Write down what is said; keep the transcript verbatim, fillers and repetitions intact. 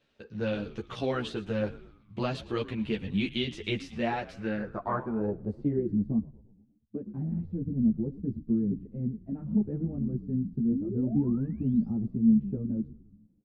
the the chorus of the blessed, broken, given. You, it's it's that the the arc of the, the series and the song. But I started thinking, like, what's this bridge? And and I hope everyone listens to this. There will be a link in obviously in the show notes.